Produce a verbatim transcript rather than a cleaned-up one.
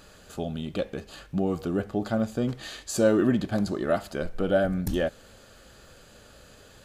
for me. You get the more of the ripple kind of thing. So it really depends what you're after. But um, yeah.